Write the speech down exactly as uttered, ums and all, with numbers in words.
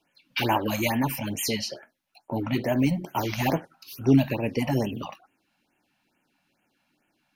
a la Guaiana Francesa, concretament al llarg d'una carretera del nord.